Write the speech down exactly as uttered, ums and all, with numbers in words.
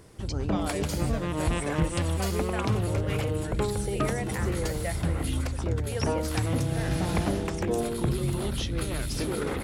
Five, seven, seven, seven. This is why we found the related groups clear and accurate definitions is a really effective term.